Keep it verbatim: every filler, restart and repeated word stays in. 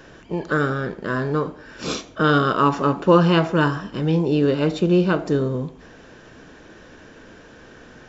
uh, uh, no uh, of a poor health lah I mean it will actually help to